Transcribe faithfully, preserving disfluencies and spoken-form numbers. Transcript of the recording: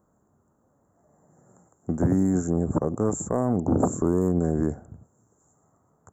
движнев о гасан гусейнове